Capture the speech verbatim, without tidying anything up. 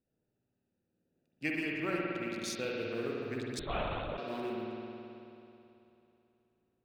Give me a drink, Jesus said to her, for his disciples.